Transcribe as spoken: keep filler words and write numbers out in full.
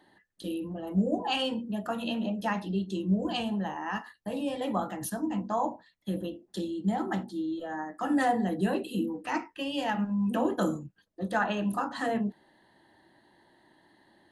chị mà lại muốn em, coi như em em trai chị đi, chị muốn em là lấy lấy vợ càng sớm càng tốt, thì vì chị nếu mà chị à, có nên là giới thiệu các cái um, đối tượng để cho em có thêm